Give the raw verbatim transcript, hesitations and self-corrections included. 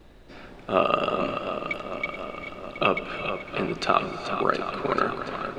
Uh, up, up in the top right corner.